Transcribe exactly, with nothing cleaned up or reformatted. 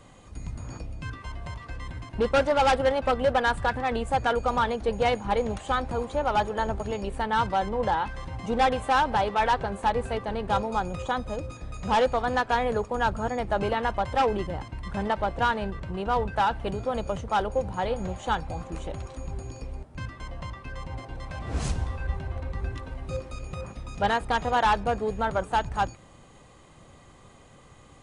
બિપરજોય વાવાઝોડાને પગલે બનાસકાંઠાના ડીસા તાલુકામાં અનેક જગ્યાએ ભારે નુકસાન થયું છે. વાવાઝોડાના પગલે ડીસાના વરનોડા, જૂના ડીસા, બાઈવાડા, કંસારી સહિત અનેક ગામોમાં નુકસાન થયું. ભારે પવનના કારણે લોકોના ઘર અને તબેલાના પતરા ઉડી ગયા. ઘરના પતરા અને નીવા ઉડતા ખેડૂતો અને પશુપાલકો ભારે નુકસાન પહોંચ્યું છે. બનાસકાંઠામાં રાતભર ધોધમાર વરસાદ ખાબક્યો.